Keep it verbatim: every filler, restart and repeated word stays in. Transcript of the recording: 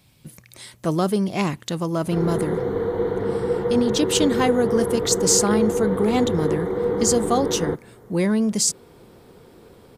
the loving act of a loving mother. In Egyptian hieroglyphics, the sign for grandmother is a vulture wearing the